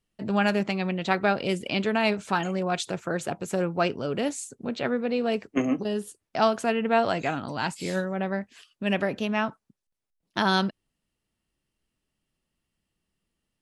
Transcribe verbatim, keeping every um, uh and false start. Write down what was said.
The one other thing I'm going to talk about is Andrew and I finally watched the first episode of White Lotus, which everybody like mm-hmm. was all excited about. Like, I don't know, last year or whatever, whenever it came out. Um,